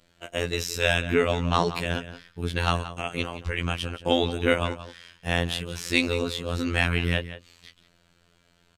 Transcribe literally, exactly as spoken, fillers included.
uh, this uh, girl Malka, who's now uh, you know pretty much an old girl, and she was single. She wasn't married yet.